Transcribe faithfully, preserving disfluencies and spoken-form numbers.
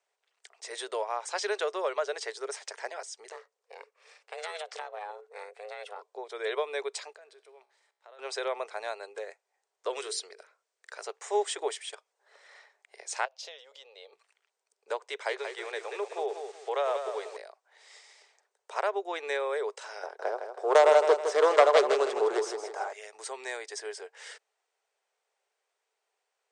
제주도, 아 사실은 저도 얼마 전에 제주도를 살짝 다녀왔습니다. 예, 굉장히 좋더라고요. 예, 굉장히 좋았고 저도 앨범 내고 잠깐 조금 바람 좀 쐬러 한번 다녀왔는데 너무 좋습니다. 가서 푹 쉬고 오십시오. 예, 사칠육이 님 넉디 밝은 기운에 넉넉히 보라보고 있네요. 바라보고 있네요의 오타일까요? 보라라는 또 새로운 단어가 있는 건지 모르겠습니다. 예, 무섭네요 이제 슬슬.